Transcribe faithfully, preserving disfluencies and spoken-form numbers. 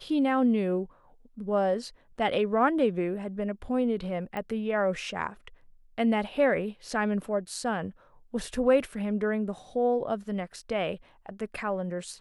he now knew was that a rendezvous had been appointed him at the Yarrow shaft, and that Harry, Simon Ford's son, was to wait for him during the whole of the next day at the Calendars'